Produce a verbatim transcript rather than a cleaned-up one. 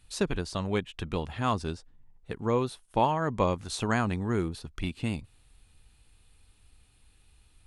precipitous on which to build houses, it rose far above the surrounding roofs of Peking.